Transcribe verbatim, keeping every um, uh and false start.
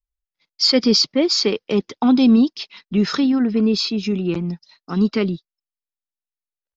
Cette espèce est endémique du Frioul-Vénétie julienne en Italie.